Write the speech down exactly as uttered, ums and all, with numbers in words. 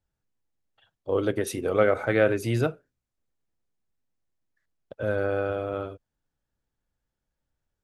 اقول لك يا سيدي، اقول لك على حاجه لذيذه. آه